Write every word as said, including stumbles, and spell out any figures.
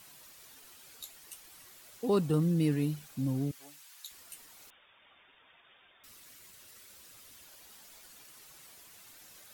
ọdọ mmiri na ugwu.